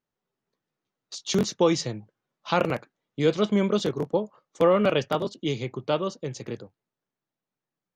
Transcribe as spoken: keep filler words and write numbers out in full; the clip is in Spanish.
Schultz Poison, Harnack y otros miembros del grupo fueron arrestados y ejecutados en secreto.